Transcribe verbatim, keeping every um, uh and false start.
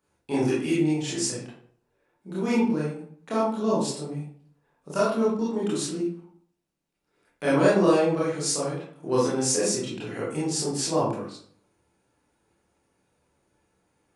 In the evening she said, "Gwynplaine, come close to me. That will put me to sleep." A man lying by her side was a necessity to her innocent slumbers.